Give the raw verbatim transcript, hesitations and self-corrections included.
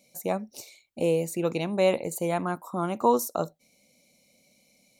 Eh, si lo quieren ver, se llama Chronicles of